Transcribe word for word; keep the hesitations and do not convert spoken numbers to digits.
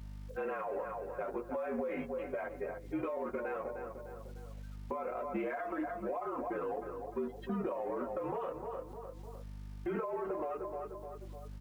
an hour. That was my wage back then, two dollars an hour. But uh, the average water bill was two dollars a month. two dollars a month